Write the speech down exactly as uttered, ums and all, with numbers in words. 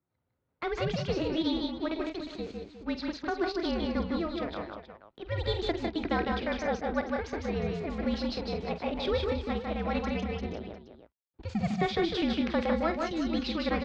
I was interested in reading one of the theses, which was published in the Wheel Journal. It really gave me something to think about in terms of what Ellipsis is and relationship is. I, I enjoyed the insight and I wanted to bring it to you. This is especially true because I want to make sure that I